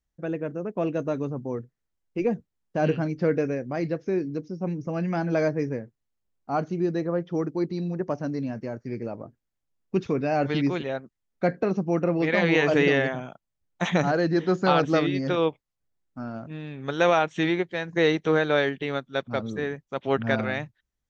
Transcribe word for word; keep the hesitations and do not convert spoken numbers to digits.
पहले करता था कोलकाता को सपोर्ट, ठीक है, शाहरुख हम्म। खान की छोटे थे भाई। जब से जब से सम, समझ में आने लगा सही से, आरसीबी को देखा भाई, छोड़ कोई टीम मुझे पसंद ही नहीं आती आरसीबी के अलावा, कुछ हो जाए आरसीबी से। बिल्कुल यार, कट्टर सपोर्टर बोलता मेरा हूँ भी वो ऐसा वाली ही हो गई। है। हारे जीतो से मतलब आरसीबी नहीं है। तो हाँ। हम्म, मतलब आरसीबी के फैंस का यही तो है लॉयल्टी, मतलब हाँ। कब से सपोर्ट कर रहे हाँ। हैं।